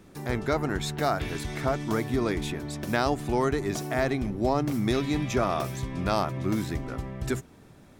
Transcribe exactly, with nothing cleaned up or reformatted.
And Governor Scott has cut regulations. Now Florida is adding one million jobs, not losing them.